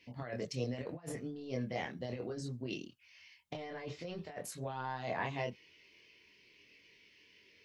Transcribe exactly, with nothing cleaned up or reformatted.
part of the team, that it wasn't me and them, that it was we. And I think that's why I had